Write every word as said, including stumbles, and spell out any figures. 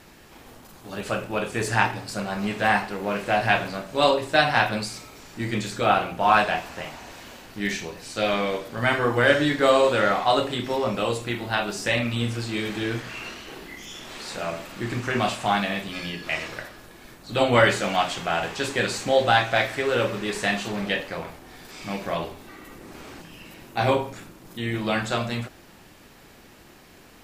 what if I, what if this happens and I need that, or what if that happens? Well, if that happens, you can just go out and buy that thing, usually. So remember, wherever you go, there are other people, and those people have the same needs as you do. So you can pretty much find anything you need anywhere. So don't worry so much about it. Just get a small backpack, fill it up with the essential, and get going. No problem. I hope you learned something.